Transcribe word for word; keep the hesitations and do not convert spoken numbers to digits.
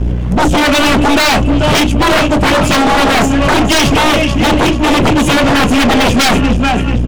Bu slogan altında hiçbir yerde talep savunulmaz. Bu gençler bu milletimiz savunmasıyla birleşmez.